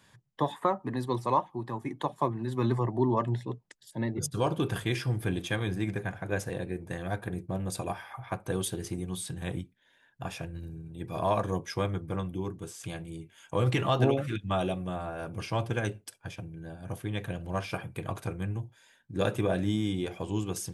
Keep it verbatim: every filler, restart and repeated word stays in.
تحفه بالنسبه لصلاح، وتوفيق تحفه بالنسبه لليفربول وارن سلوت السنه دي. بس برضه تخيشهم في التشامبيونز ليج ده كان حاجة سيئة جدا، يعني الواحد كان يتمنى صلاح حتى يوصل يا سيدي نص نهائي عشان يبقى أقرب شوية من البالون دور. بس يعني هو يمكن اه هو دلوقتي لما لما برشلونة طلعت عشان رافينيا كان مرشح يمكن أكتر منه، دلوقتي بقى ليه حظوظ. بس